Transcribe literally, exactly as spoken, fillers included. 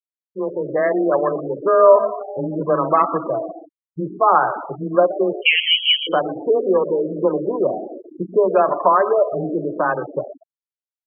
She will say, Daddy, I want to be a girl, and you're going to rock with that. He's five. If you let this about his kid all day, he's going to do that. He still drive a car yet, and he can decide himself.